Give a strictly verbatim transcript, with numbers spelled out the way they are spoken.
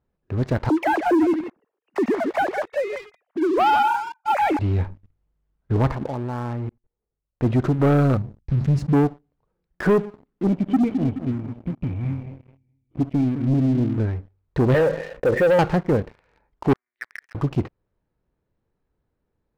หรือว่าจะทำดีหรือว่าทำออนไลน์เป็นยูทูบเบอร์ทำ Facebook คือมีที่ไม่ออกจริงตั้งแต่จริงๆมึนๆเลยถูกไหมผมเชื่อว่าถ้าเกิดธุรกิจ